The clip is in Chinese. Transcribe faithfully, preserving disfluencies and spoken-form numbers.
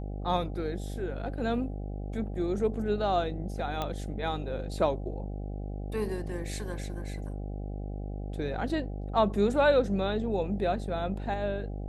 嗯，对，是，他可能就比如说不知道你想要什么样的效果。对对对，是的，是的，是的。对，而且啊，比如说有什么，就我们比较喜欢拍